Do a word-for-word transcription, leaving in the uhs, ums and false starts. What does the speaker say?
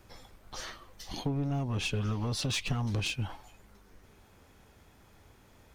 خوبی نباشه، لباسش کم باشه.